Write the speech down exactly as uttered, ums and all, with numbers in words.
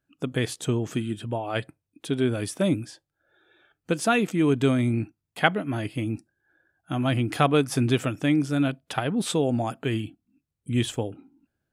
the best tool for you to buy to do those things. But say if you were doing cabinet making, uh, making cupboards and different things, then a table saw might be useful.